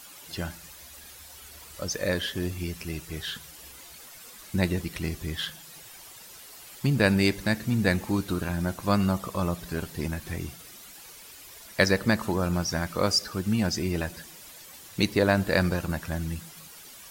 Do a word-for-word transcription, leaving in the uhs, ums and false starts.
Ja. Az első hét lépés. Negyedik lépés. Minden népnek, minden kultúrának vannak alaptörténetei. Ezek megfogalmazzák azt, hogy mi az élet, mit jelent embernek lenni.